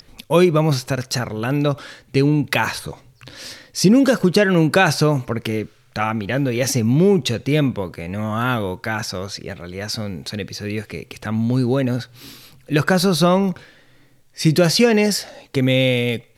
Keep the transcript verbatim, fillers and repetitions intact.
Hoy vamos a estar charlando de un caso. Si nunca escucharon un caso, porque estaba mirando y hace mucho tiempo que no hago casos y en realidad son, son episodios que, que están muy buenos. Los casos son situaciones que me